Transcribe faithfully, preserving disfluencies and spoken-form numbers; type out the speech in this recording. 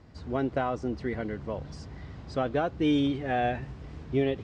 one thousand three hundred volts. So I've got the uh, unit